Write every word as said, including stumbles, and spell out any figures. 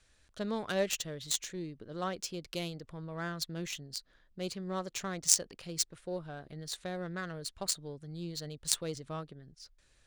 Clement urged her, it is true, but the light he had gained upon Morin's motions made him rather try to set the case before her in as fair a manner as possible than use any persuasive arguments.